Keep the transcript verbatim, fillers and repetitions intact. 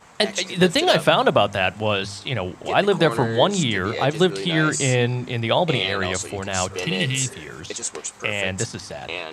And the thing I found about that was, you know, I lived there for one year. I've lived here in, in the Albany area for now two and a half years. And this is sad.